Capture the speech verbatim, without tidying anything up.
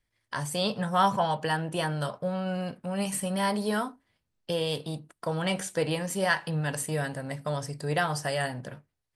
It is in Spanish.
Así nos vamos como planteando un, un escenario eh, y como una experiencia inmersiva, ¿entendés? Como si estuviéramos ahí adentro.